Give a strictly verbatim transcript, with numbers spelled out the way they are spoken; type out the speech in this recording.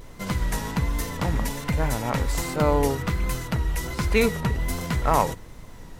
Oh my god, that was so stupid. Oh.